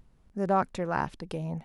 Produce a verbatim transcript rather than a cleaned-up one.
The doctor laughed again.